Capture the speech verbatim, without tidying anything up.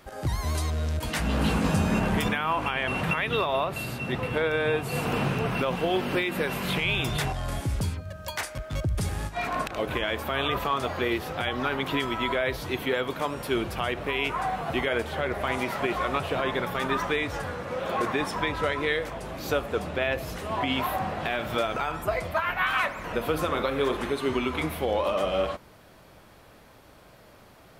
Okay, now I am kind of lost because the whole place has changed. Okay, I finally found the place. I'm not even kidding with you guys. If you ever come to Taipei, you gotta try to find this place. I'm not sure how you're gonna find this place, but this place right here served the best beef ever. I'm so excited! The first time I got here was because we were looking for a